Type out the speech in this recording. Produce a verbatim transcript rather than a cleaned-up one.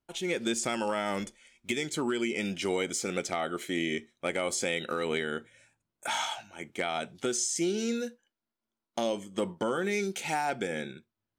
Watching it this time around, getting to really enjoy the cinematography, like I was saying earlier, oh my god, the scene of the burning cabin